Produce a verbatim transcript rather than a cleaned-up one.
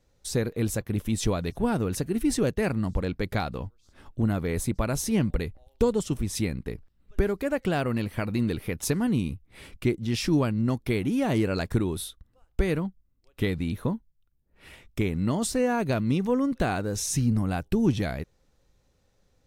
ser el sacrificio adecuado, el sacrificio eterno por el pecado, una vez y para siempre, todo suficiente. Pero queda claro en el jardín del Getsemaní que Yeshua no quería ir a la cruz. Pero, ¿qué dijo? Que no se haga mi voluntad, sino la tuya.